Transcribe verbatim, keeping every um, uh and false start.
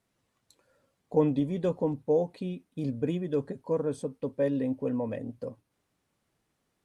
Condivido con pochi il brivido che corre sottopelle in quel momento.